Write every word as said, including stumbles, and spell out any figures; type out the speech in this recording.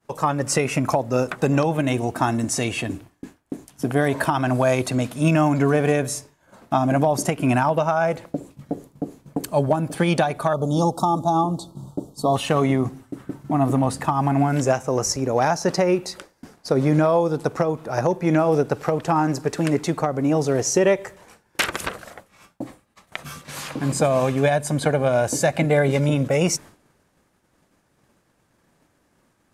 condensation called the, the Novanatal condensation. It's a very common way to make enone derivatives. Um, it involves taking an aldehyde, a one three dicarbonyl compound. So I'll show you one of the most common ones, ethyl acetoacetate. So you know that the pro I hope you know that the protons between the two carbonyls are acidic. And so you add some sort of a secondary amine base.